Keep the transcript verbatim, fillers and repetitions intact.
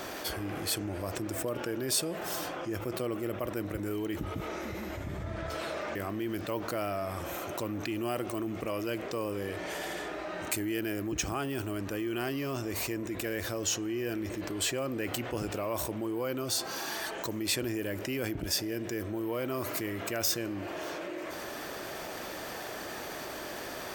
y somos bastante fuertes en eso, y después todo lo que es la parte de emprendedurismo. A mí me toca continuar con un proyecto de, que viene de muchos años, noventa y un años, de gente que ha dejado su vida en la institución, de equipos de trabajo muy buenos, con misiones directivas y presidentes muy buenos que, que hacen